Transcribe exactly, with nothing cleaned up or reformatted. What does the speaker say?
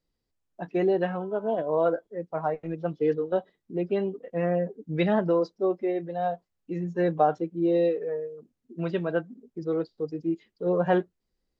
अकेले रहूंगा मैं और पढ़ाई में एकदम तेज होऊंगा। लेकिन अ, बिना दोस्तों के, बिना किसी से बातें किए, अ, मुझे मदद की जरूरत होती थी, तो हेल्प